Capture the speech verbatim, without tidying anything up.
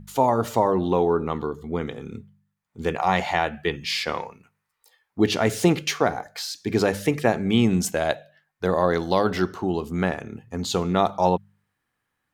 far, far lower number of women than I had been shown, which I think tracks, because I think that means that there are a larger pool of men. And so not all of